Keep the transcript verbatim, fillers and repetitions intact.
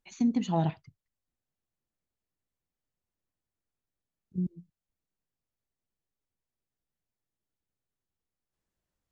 تحس ان انت مش على راحتك. مم.